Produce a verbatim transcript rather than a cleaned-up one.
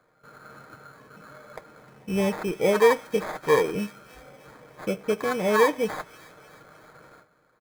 You're going to see Error History. Okay, click on Error History.